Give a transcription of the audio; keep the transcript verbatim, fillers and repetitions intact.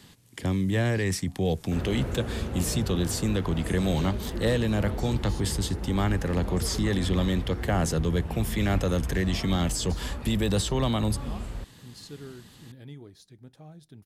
cambiare si può punto it, il sito del sindaco di Cremona. Elena racconta queste settimane tra la corsia e l'isolamento a casa, dove è confinata dal tredici marzo. Vive da sola ma non